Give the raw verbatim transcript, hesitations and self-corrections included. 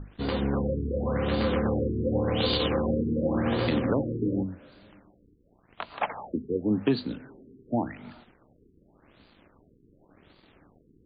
In doctor, it was in business. Why?